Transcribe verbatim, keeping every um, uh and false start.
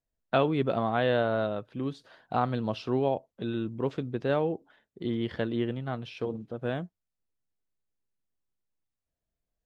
او يبقى معايا فلوس اعمل مشروع البروفيت بتاعه يخليه يغنيني عن الشغل، انت فاهم.